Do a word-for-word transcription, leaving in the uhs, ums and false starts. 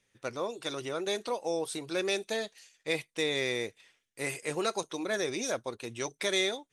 perdón, que los llevan dentro o simplemente este, es, es una costumbre de vida, porque yo creo